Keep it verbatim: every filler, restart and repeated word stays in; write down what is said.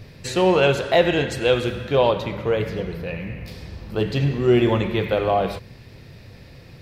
They saw that there was evidence that there was a God who created everything, but they didn't really want to give their lives